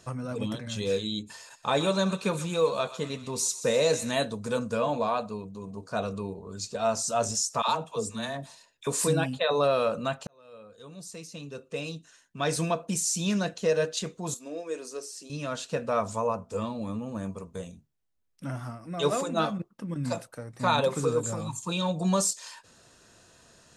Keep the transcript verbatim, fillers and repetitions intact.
Dorme Lagoa Grande. Aí, aí eu lembro que eu vi o- aquele dos pés, né? Do grandão lá, do, do, do cara do. As, as estátuas, né? Eu fui Sim. naquela, naquela. Eu não sei se ainda tem, mas uma piscina que era tipo os números assim, eu acho que é da Valadão, eu não lembro bem. Aham. Não, Eu lá é um fui lugar na. muito bonito, ca- cara. Tem Cara, muita eu coisa fui, eu fui, eu legal. fui em algumas.